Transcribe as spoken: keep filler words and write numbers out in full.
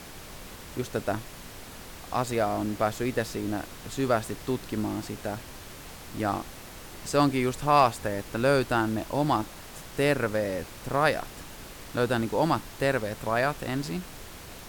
just tätä asiaa on päässyt itse siinä syvästi tutkimaan sitä. Ja se onkin just haaste, että löytää ne omat terveet rajat. Löytää niinku omat terveet rajat ensin.